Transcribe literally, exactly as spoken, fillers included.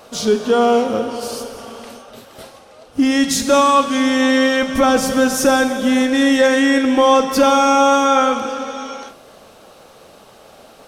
شکست هیچ داغی پس به سنگینی این ماتم